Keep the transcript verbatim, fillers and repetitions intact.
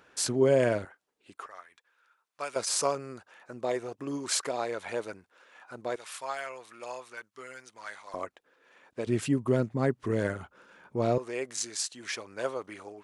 "Swear," he cried, "by the sun and by the blue sky of heaven, and by the fire of love that burns my heart, that if you grant my prayer, while they exist you shall never behold